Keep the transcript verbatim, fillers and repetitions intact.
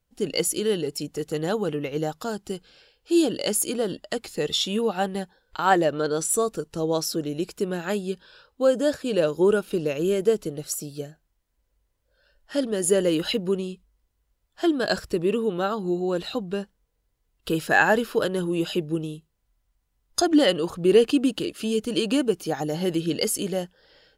الأسئلة التي تتناول العلاقات هي الأسئلة الأكثر شيوعاً على منصات التواصل الاجتماعي وداخل غرف العيادات النفسية. هل ما زال يحبني؟ هل ما أختبره معه هو الحب؟ كيف أعرف أنه يحبني؟ قبل أن أخبرك بكيفية الإجابة على هذه الأسئلة،